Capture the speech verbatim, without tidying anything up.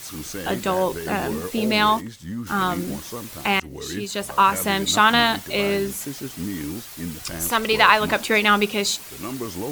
adult um, female, um, and she's just awesome. Shauna is somebody that I look up to right now because